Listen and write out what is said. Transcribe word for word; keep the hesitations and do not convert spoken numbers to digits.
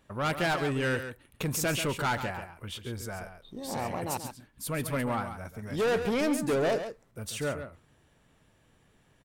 Rock out with your consensual cock out, which is that. Yeah, saying. Why not? It's twenty twenty-one. I think that's Europeans do it. That's true.